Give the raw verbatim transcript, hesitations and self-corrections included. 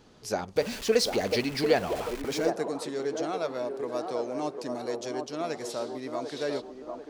zampe sulle spiagge di Giulianova. Il precedente Consiglio regionale aveva approvato un'ottima legge regionale che stabiliva un criterio